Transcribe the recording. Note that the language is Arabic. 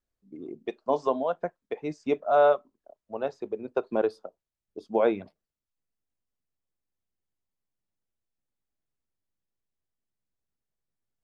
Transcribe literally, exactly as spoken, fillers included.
بتنظم وقتك بحيث يبقى مناسب ان انت تمارسها اسبوعيا.